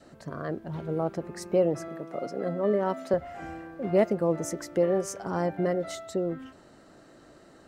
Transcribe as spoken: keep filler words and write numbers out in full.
Time. I have a lot of experience in composing, and only after getting all this experience I've managed to